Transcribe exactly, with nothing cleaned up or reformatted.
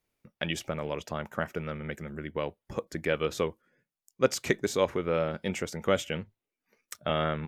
and you spend a lot of time crafting them and making them really well put together. So let's kick this off with an interesting question. Um,